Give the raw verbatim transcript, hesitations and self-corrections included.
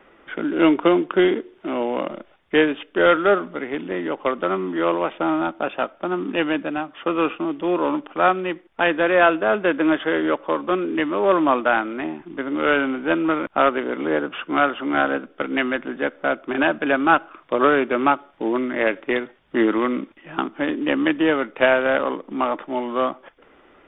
Şol ki o geziplerler bir hille yukarıdan yol başlarına kaşaktanım nemeden şodosunu dur onu planlayıp aydari elde elde dediğine şey yukarıdan neme olmalıdan ne bizim özümüzden bir adı birli edip şunlar şunlar edip bir neme edilecek tatmine bilemek böyle demek bugün ertir buyurun yani neme diye bir teyze mağıtım oldu